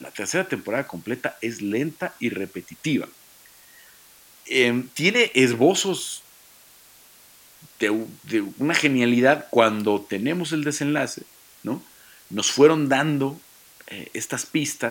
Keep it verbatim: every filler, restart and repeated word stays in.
La tercera temporada completa es lenta y repetitiva. Eh, tiene esbozos de, de una genialidad cuando tenemos el desenlace, ¿no? Nos fueron dando eh, estas pistas